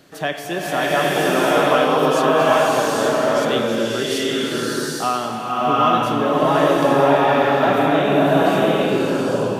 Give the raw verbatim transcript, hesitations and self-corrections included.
Texas, I got pulled over by Officer Clark, state troopers, um, who wanted to know why I was driving.